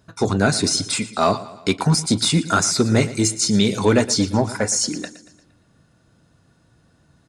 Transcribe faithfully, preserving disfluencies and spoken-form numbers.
Purna se situe à et constitue un sommet estimé relativement facile.